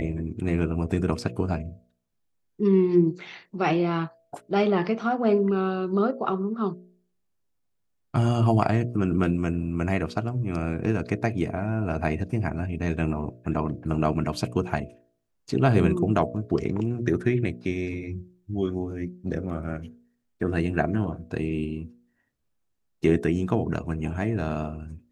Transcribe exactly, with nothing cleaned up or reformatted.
Này là lần đầu tiên tôi đọc sách của thầy. Ừ, vậy à, đây là cái thói quen ờ, mới của ông đúng không? Ờ, không phải mình mình mình mình hay đọc sách lắm, nhưng mà ý là cái tác giả là thầy Thích Tiến Hạnh á, thì đây là lần đầu lần đầu lần đầu mình đọc sách của thầy. Trước đó thì mình Ừ. cũng đọc mấy quyển tiểu thuyết này kia vui vui để mà trong thời gian rảnh thôi mà. Thì tự, tự nhiên có một đợt mình nhận thấy là